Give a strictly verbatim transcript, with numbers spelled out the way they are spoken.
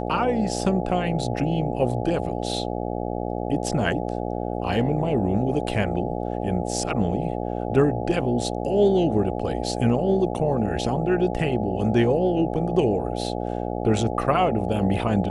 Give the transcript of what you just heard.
I sometimes dream of devils. It's night, I am in my room with a candle, and suddenly there are devils all over the place, in all the corners, under the table, and they all open the doors. There's a crowd of them behind the